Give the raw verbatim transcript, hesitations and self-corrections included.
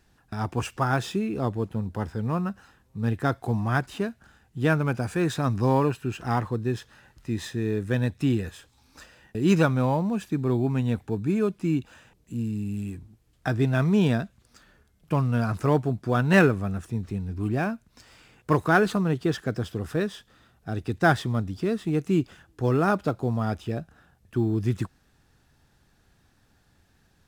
αποσπάσει από τον Παρθενώνα μερικά κομμάτια για να τα μεταφέρει σαν δώρο στους άρχοντες της Βενετίας. Είδαμε όμως στην προηγούμενη εκπομπή ότι η αδυναμία των ανθρώπων που ανέλαβαν αυτήν την δουλειά προκάλεσαν μερικές καταστροφές αρκετά σημαντικές, γιατί πολλά από τα κομμάτια του δυτικού